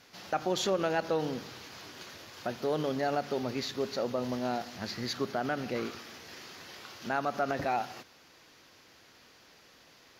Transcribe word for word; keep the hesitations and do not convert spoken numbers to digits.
tapuso ng atong pagtuon niya na to maghisgot sa ubang mga hisgutanan kay namata naka